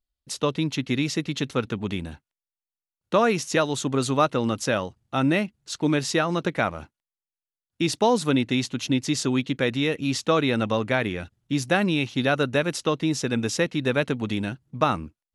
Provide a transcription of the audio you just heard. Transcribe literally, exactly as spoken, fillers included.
деветстотин четиридесет и четвърта година. То е изцяло с образователна цел, а не с комерциална такава. Използваните източници са Уикипедия и История на България, издание хиляда деветстотин седемдесет и девета година, Бан.